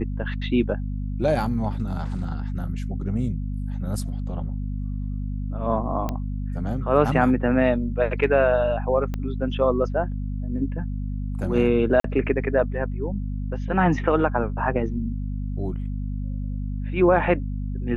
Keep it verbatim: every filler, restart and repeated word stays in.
التخشيبة. لا يا عم، احنا احنا احنا مش مجرمين، احنا ناس محترمة. اه اه تمام. خلاص يا عم، تمام بقى كده. حوار الفلوس ده ان شاء الله سهل ان انت تمام. والاكل كده كده قبلها بيوم. بس انا نسيت اقول لك على حاجة يا زميلي. قول. في واحد من